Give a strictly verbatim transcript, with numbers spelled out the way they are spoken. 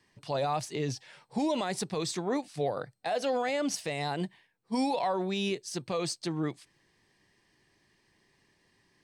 playoffs is, who am I supposed to root for? As a Rams fan, who are we supposed to root for?